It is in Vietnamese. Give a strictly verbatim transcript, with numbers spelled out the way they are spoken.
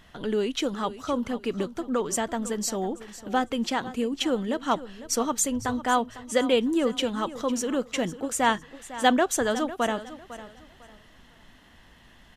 lưới trường học không theo kịp được tốc độ gia tăng dân số và tình trạng thiếu trường lớp học, số học sinh tăng cao dẫn đến nhiều trường học không giữ được chuẩn quốc gia. Giám đốc Sở Giáo dục và Đào tạo